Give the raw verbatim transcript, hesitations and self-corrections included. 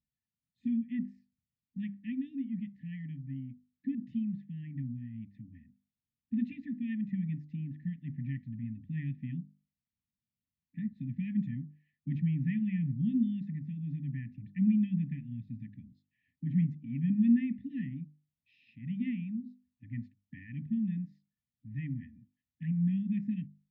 So it's, like, I know that you get tired of the good teams find a way to win. But the Chiefs are five and two against teams currently projected to be in the playoff field. Okay, so they're five and two, which means they only have one loss against all those other bad teams. And we know that that loss is their cost. Which means even when they play shitty games against bad opponents, they win. I know that's not a